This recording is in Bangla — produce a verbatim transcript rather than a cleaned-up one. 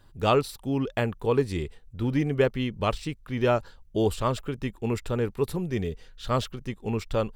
গার্লস স্কুল অ্যান্ড কলেজে দু'দিনব্যাপী বার্ষিক ক্রীড়া ও সাংস্কৃতিক অনুষ্ঠানের প্রথম দিনে সাংস্কৃতিক অনুষ্ঠান